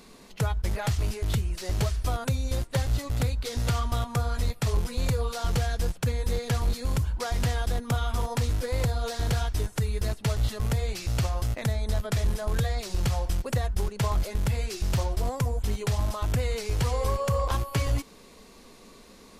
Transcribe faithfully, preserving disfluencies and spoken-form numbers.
Drop it, got me here cheesing. What's funny is that you taking all my money for real. I'd rather spend it on you right now than my homie Bill. And I can see that's what you're made for. And ain't never been no lame hoe with that booty bought and paid for. Won't move for you on my payroll. I feel you.